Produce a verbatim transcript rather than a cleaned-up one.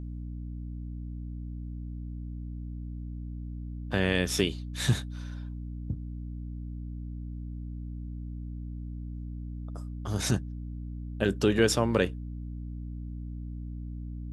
Eh, sí. El tuyo es hombre.